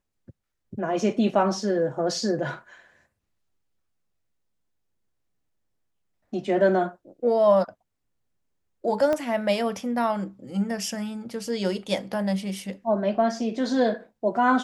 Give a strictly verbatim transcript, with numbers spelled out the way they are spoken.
哪一些地方是合适的？你觉得呢？我我刚才没有听到您的声音，就是有一点断断续续。哦，没关系，就是我刚刚